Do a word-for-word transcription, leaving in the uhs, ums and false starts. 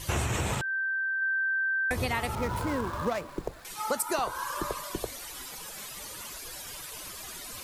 Get out of here too. Right. Let's go.